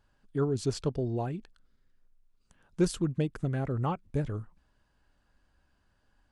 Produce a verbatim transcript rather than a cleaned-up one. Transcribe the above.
irresistible light. This would make the matter not better,